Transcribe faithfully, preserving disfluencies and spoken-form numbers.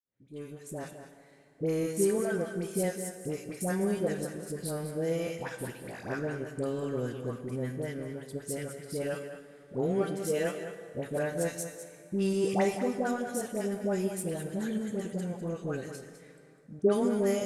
Bien, claro. Eh, sigo unas noticias eh, que están muy interesantes que son de África. Hablan de todo lo del continente en una especie de noticiero o un noticiero en francés. Y ahí contaban acerca de un país que lamentablemente ahorita no me acuerdo cuál es, donde